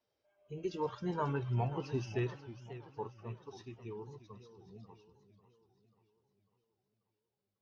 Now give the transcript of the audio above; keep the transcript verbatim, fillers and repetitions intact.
Ингэж Бурханы номыг монгол хэлээр хурдан тус хэдийн уран зохиолч юм болно.